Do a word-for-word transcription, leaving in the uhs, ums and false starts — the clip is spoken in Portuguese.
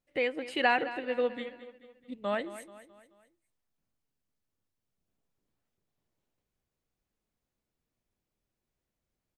certeza tiraram o T V Globinho de nós.